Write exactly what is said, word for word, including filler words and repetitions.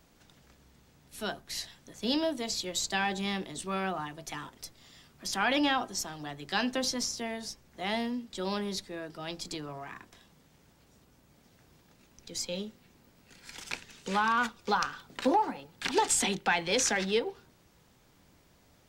Folks, the theme of this year's Star Jam is We're Alive with Talent. We're starting out with a song by the Gunther Sisters, then Joel and his crew are going to do a rap. You see? Blah, blah. Boring. I'm not psyched by this, are you?